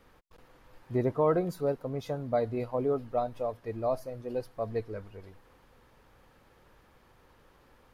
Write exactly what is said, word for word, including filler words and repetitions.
The recordings were commissioned by the Hollywood branch of the Los Angeles Public Library.